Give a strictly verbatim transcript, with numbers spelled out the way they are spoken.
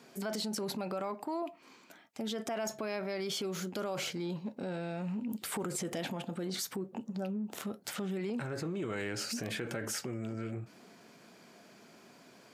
z dwa tysiące ósmego roku. Także teraz pojawiali się już dorośli y, twórcy też, można powiedzieć, współtworzyli. Ale to miłe jest, w sensie tak...